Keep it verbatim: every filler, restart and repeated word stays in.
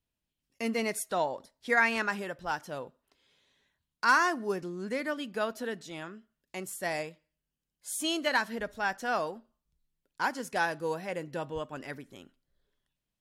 and then it stalled. Here I am, I hit a plateau. I would literally go to the gym and say, seeing that I've hit a plateau, I just got to go ahead and double up on everything.